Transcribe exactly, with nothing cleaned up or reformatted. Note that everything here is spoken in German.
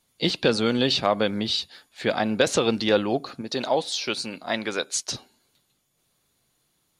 Ich persönlich habe mich für einen besseren Dialog mit den Ausschüssen eingesetzt.